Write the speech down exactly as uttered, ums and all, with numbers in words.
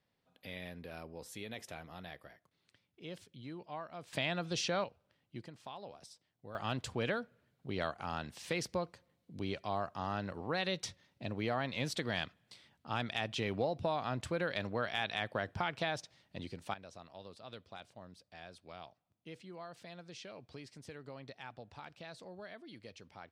and uh, we'll see you next time on Ag Rag. If you are a fan of the show, you can follow us. We're on Twitter, we are on Facebook, we are on Reddit, and we are on Instagram. I'm at Jay Wolpaw on Twitter, and we're at Ag Rag Podcast, and you can find us on all those other platforms as well. If you are a fan of the show, please consider going to Apple Podcasts or wherever you get your podcasts